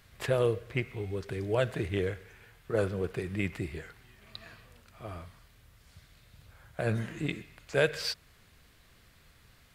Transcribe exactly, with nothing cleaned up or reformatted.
tell people what they want to hear rather than what they need to hear. Um, and he, that's